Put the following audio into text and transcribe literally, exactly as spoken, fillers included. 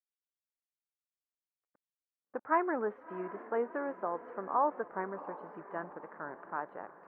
The primer list view displays the results from all of the primer searches you've done for the current project.